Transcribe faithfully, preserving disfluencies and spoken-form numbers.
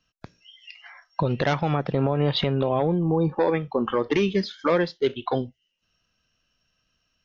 Contrajo matrimonio siendo aún muy joven con Rodríguez Flores de Picón.